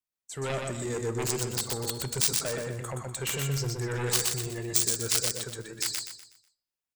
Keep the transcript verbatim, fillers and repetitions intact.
Throughout the year, the residence halls participate in competitions and various community service activities.